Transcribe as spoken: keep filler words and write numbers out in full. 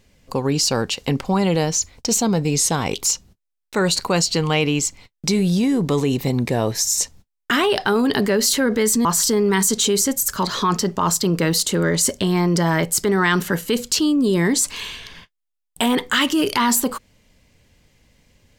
research and pointed us to some of these sites. First question, ladies, do you believe in ghosts? I own a ghost tour business in Boston, Massachusetts. It's called Haunted Boston Ghost Tours, and uh, it's been around for fifteen years. And I get asked the